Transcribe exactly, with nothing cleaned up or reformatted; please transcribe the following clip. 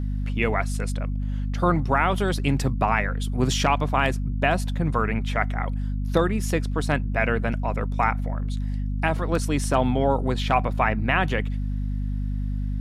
P O S system. Turn browsers into buyers with Shopify's best converting checkout, thirty-six percent better than other platforms. Effortlessly sell more with Shopify Magic.